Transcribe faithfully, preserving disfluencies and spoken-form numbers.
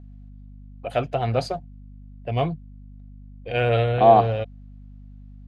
دخلت هندسه. تمام. اه. آه